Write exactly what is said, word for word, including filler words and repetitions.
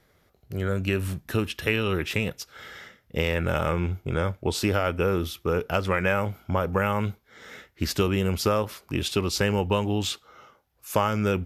you know, give Coach Taylor a chance. And, um, you know, we'll see how it goes. But as right now, Mike Brown, he's still being himself. They're still the same old Bungles. Find the